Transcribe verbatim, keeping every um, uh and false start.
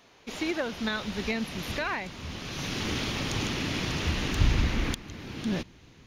You see those mountains against the sky.